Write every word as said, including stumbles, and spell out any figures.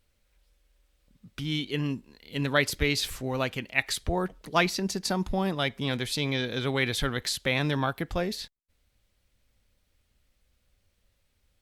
be in in the right space for like an export license at some point? Like, you know, they're seeing it as a way to sort of expand their marketplace?